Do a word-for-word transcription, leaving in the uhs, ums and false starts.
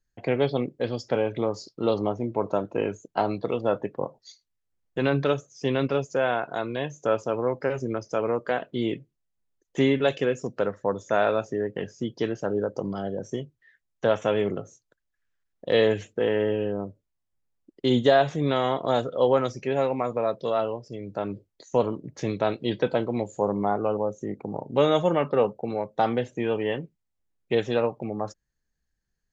Creo que son esos tres los, los más importantes antros, o sea, tipo, si no entras, si no entraste a, a Nest, te vas a Broca, si no está Broca, y si la quieres súper forzada, así de que sí quieres salir a tomar y así, te vas a Biblos. Este, y ya si no, o, o bueno, si quieres algo más barato, algo sin tan, for- sin tan, irte tan como formal o algo así, como, bueno, no formal, pero como tan vestido bien, quieres ir algo como más.